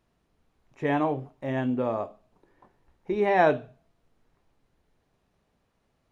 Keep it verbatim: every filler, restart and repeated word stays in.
channel, and uh, he had